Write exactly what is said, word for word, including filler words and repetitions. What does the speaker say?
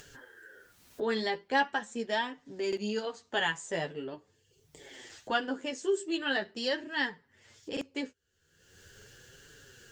o en la capacidad de Dios para hacerlo. Cuando Jesús vino a la tierra, este